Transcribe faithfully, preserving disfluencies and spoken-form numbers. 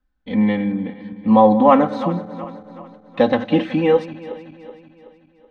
ان الموضوع نفسه كتفكير فيه يا اسطى